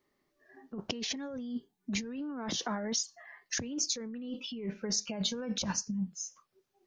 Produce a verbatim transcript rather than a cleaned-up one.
Occasionally, during rush hours, trains terminate here for schedule adjustments.